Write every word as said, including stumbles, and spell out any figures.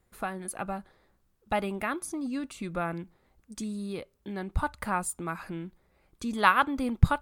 gefallen ist, aber bei den ganzen YouTubern, die einen Podcast machen, die laden den Podcast